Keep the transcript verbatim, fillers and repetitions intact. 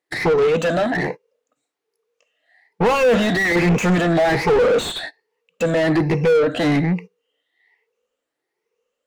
Fully denied. Why have you dared intrude in my forest? Demanded the Bear King.